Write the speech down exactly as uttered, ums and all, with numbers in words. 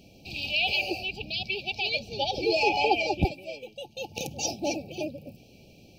You just need to not be hit by the ball.